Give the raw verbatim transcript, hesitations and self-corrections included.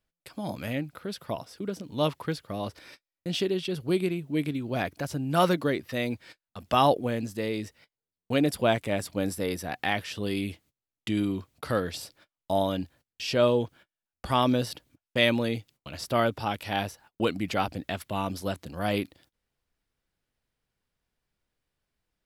Come on, man. Crisscross. Who doesn't love Crisscross? And shit is just wiggity, wiggity whack. That's another great thing about Wednesdays. When it's Whack-Ass Wednesdays, I actually do curse on show. Promised family, when I started the podcast, I wouldn't be dropping F-bombs left and right.